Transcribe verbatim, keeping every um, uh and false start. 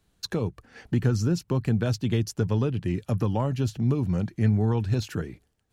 Scope, because this book investigates the validity of the largest movement in world history.